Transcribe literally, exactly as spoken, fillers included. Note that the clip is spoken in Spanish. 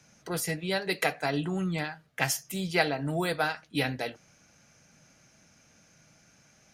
procedían de Cataluña, Castilla la Nueva y Andalucía.